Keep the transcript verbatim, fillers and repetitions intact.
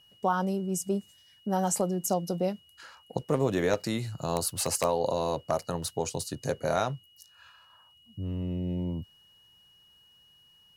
plány, výzvy na nasledujúce obdobie? Od prvého deviateho som sa stal partnerom spoločnosti té pé á.